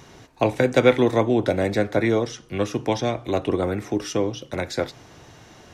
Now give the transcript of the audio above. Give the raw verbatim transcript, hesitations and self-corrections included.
El fet d'haver-lo rebut en anys anteriors no suposa l'atorgament forçós en exercici.